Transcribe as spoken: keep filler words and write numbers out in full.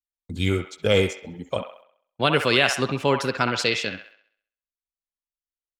with you today. It's going to be fun. Wonderful. Yes. Looking forward to the conversation.